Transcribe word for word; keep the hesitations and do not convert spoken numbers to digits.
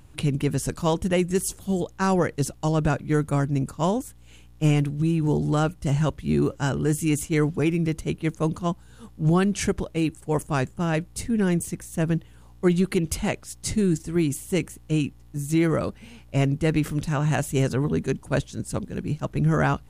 can give us a call today. This whole hour is all about your gardening calls, and we will love to help you. Uh, Lizzie is here waiting to take your phone call, one eight eight eight, four five five, two nine six seven, or you can text two three six eight zero. And Debbie from Tallahassee has a really good question, so I'm going to be helping her out